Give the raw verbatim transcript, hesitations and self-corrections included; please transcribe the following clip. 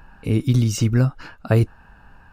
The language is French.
et illisible a été